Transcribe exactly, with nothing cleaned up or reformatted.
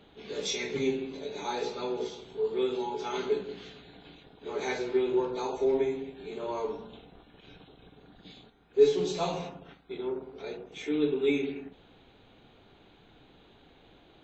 a champion at the highest levels for a really long time, but you know, it hasn't really worked out for me. You know, um, this one's tough. You know, I truly believe